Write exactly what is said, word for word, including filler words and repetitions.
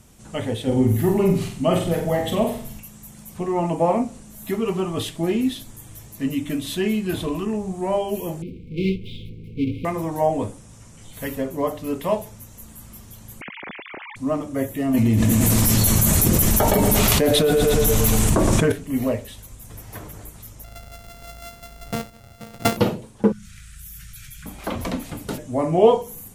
Okay, so we're dribbling most of that wax off, put it on the bottom, give it a bit of a squeeze, and you can see there's a little roll of wax in front of the roller. Take that right to the top, run it back down again. That's it, perfectly waxed. One more.